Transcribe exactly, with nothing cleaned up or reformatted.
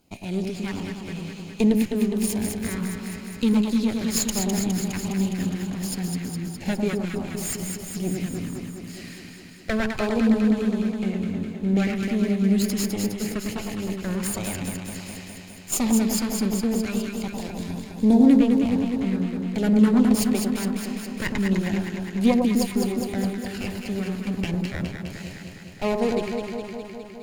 af alle de her indflydelser og energier, der strømmer ind af planeterne, og som påvirker vores liv. Der var alle mulige øh, mærkelige, mystiske, uforklarlige årsager. Så har man så sådan ud af, at nogle vinkler, øh, eller nogle aspekter, der er mere virkningsfulde og kraftigere end andre. Og jeg ved ikke,